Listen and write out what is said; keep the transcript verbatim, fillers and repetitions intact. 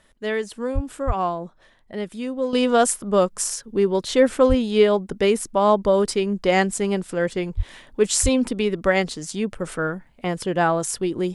There is room for all, and if you will leave us the books, we will cheerfully yield the baseball, boating, dancing, and flirting, which seem to be the branches you prefer," answered Alice sweetly.